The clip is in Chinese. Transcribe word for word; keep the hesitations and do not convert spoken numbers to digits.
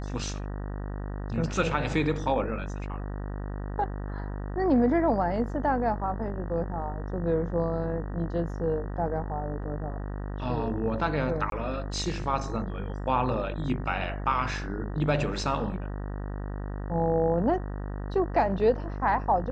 复死了。你自查，你非得跑我这儿来自查。那你们这种玩一次大概花费是多少啊？就比如说你这次大概花了多少？啊、呃，我大概打了七十发子弹左右，花了一百八十、一百九十三欧元。哦，那就感觉它还好，就